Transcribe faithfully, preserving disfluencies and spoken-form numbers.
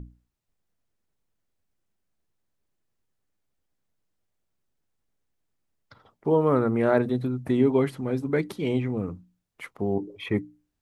Pô, mano, a minha área dentro do T I eu gosto mais do back-end, mano. Tipo, mexer